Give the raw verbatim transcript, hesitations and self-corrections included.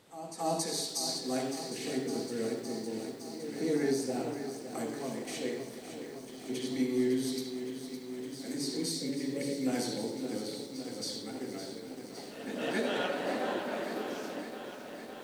Artists like the shape of the three. Here is that iconic shape, which is being used, and it's instantly recognizable. It doesn't recognize it.